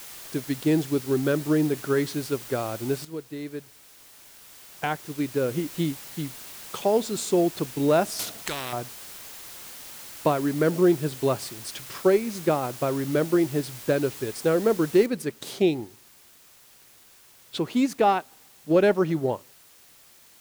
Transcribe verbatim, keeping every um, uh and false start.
that begins with remembering the graces of God. And this is what David actively does. He, he, he calls his soul to bless God by remembering his blessings, to praise God by remembering his benefits. Now remember, David's a king. So he's got whatever he wants.